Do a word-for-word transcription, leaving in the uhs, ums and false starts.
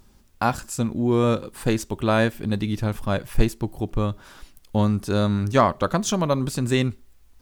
achtzehn Uhr Facebook Live in der Digitalfrei Facebook-Gruppe. Und ähm, ja, da kannst du schon mal dann ein bisschen sehen,